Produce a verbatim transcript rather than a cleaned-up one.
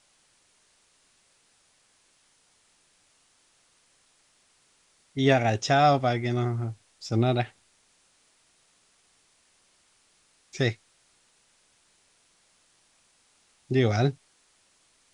Y agachado para que no sonara. Sí, yo igual.